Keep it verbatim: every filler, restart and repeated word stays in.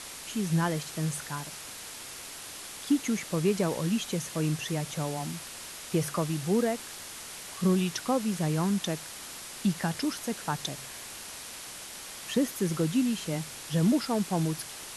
Musi znaleźć ten skarb. Kiciuś powiedział o liście swoim przyjaciołom. Pieskowi Burek, króliczkowi Zajączek i kaczuszce Kwaczek. Wszyscy zgodzili się, że muszą pomóc